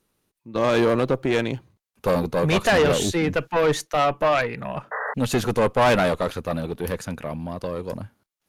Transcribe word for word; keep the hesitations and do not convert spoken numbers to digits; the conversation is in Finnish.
No joo, noita pieniä. Toi, toi Mitä jos uhka. siitä poistaa painoa? No siis kun tuo painaa jo kaksisataaneljäkymmentäyhdeksän grammaa toi kone.